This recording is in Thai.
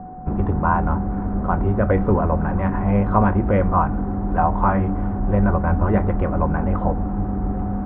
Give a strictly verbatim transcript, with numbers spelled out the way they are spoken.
คิดถึงบ้านเนาะก่อนที่จะไปสู่อารมณ์นั้นเนี่ยให้เข้ามาที่เฟรมก่อนแล้วค่อยเล่นอารมณ์นั้นเพราะอยากจะเก็บอารมณ์นั้นให้ครบ